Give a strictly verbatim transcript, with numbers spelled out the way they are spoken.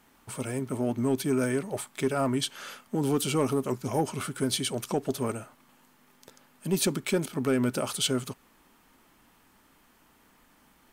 overheen, bijvoorbeeld multilayer of keramisch, om ervoor te zorgen dat ook de hogere frequenties ontkoppeld worden. Een niet zo bekend probleem met de achtenzeventig